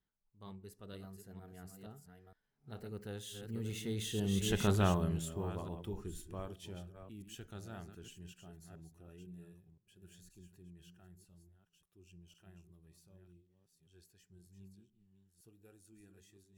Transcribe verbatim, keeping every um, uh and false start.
bomby spadające na miasta. Dlatego też w dniu dzisiejszym przekazałem słowa otuchy, wsparcia i przekazałem też mieszkańcom Ukrainy, przede wszystkim tym mieszkańcom, którzy mieszkają w Nowej Soli, że jesteśmy z nimi, solidaryzujemy się z nimi.